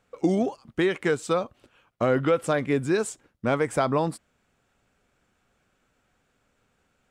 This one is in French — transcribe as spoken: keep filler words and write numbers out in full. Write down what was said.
Ou, pire que ça, un gars de cinq et dix, mais avec sa blonde...